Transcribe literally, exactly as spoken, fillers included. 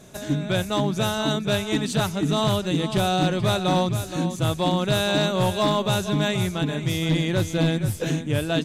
به نازم به این شهزاده کربلا، سوار عقاب از میمنه میرسه. یه